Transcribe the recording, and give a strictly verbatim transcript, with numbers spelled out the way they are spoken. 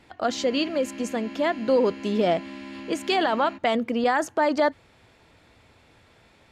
और शरीर में इसकी संख्या दो होती है। इसके अलावा पैनक्रियाज पाई जाती